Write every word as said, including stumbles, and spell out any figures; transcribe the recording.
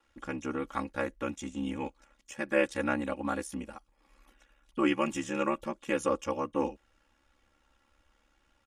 근주를 강타했던 지진 이후 최대 재난이라고 말했습니다. 또 이번 지진으로 터키에서 적어도